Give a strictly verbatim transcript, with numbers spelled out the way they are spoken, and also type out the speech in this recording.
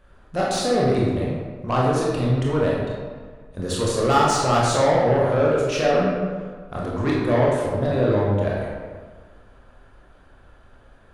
That same evening, my visit came to an end, and this was the last I saw or heard of Charon and the Greek god for many a long day.